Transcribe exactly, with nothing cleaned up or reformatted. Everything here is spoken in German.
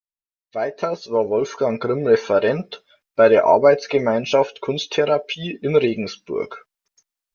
Weiters war Wolfgang Grimm Referent bei der Arbeitsgemeinschaft Kunsttherapie in Regensburg.